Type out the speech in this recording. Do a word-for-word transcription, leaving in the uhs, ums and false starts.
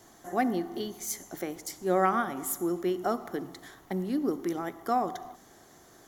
When you eat of it, your eyes will be opened, and you will be like God,